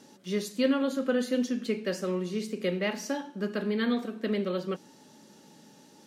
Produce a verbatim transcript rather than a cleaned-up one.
Gestiona les operacions subjectes a la logística inversa, determinant el tractament de les mercaderies